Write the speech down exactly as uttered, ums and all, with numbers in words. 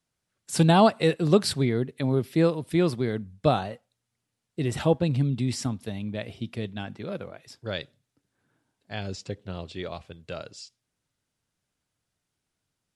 So now it looks weird and it feel, feels weird, but it is helping him do something that he could not do otherwise. Right. As technology often does.